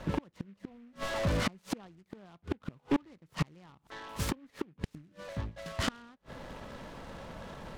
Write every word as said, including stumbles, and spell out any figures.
过程中还需要一个不可忽略的材料——松树皮。它